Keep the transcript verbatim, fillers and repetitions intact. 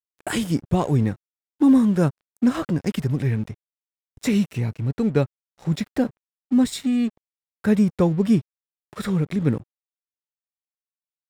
ꯑꯩꯒꯤ ꯏꯄꯥ ꯑꯣꯏꯅ, ꯃꯃꯥꯡꯗ ꯅꯍꯥꯛꯅ ꯑꯩꯒꯤꯗꯃꯛ ꯂꯩꯔꯝꯗꯦ꯫ ꯆꯍꯤ ꯀꯌꯥꯒꯤ ꯃꯇꯨꯡꯗ ꯍꯧꯖꯤꯛꯇ ꯃꯁꯤ ꯀꯔꯤ ꯇꯧꯕꯒꯤ ꯄꯨꯊꯣꯔꯛꯂꯤꯕꯅꯣ?